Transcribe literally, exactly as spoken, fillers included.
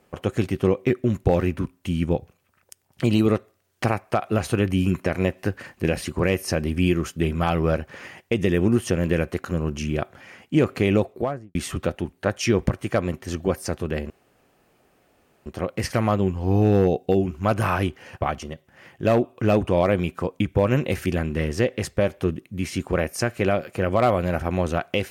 che il titolo è un po' riduttivo. Il libro tratta la storia di Internet, della sicurezza, dei virus, dei malware e dell'evoluzione della tecnologia. Io che l'ho quasi vissuta tutta, ci ho praticamente sguazzato dentro, esclamando un oh o un ma dai pagine. L'autore Mikko Ipponen è finlandese, esperto di sicurezza che, la, che lavorava nella famosa F